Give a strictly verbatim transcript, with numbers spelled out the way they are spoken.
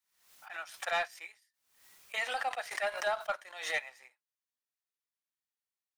Anostracis és la capacitat de partenogènesi.